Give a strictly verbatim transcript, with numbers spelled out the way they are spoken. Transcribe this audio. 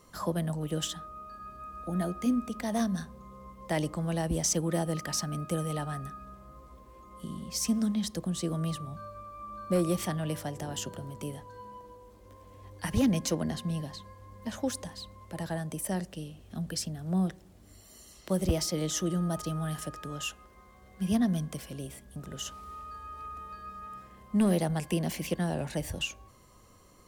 joven orgullosa, una auténtica dama, tal y como la había asegurado el casamentero de La Habana. Y, siendo honesto consigo mismo, belleza no le faltaba a su prometida. Habían hecho buenas migas, las justas, para garantizar que, aunque sin amor, podría ser el suyo un matrimonio afectuoso, medianamente feliz incluso. No era Martín aficionado a los rezos.